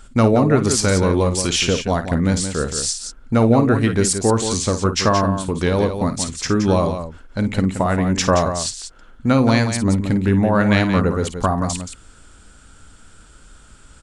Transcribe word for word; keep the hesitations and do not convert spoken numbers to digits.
No wonder the sailor loves his ship like a mistress. No wonder he discourses of her charms with the eloquence of true love and confiding trust. No landsman can be more enamored of his promise.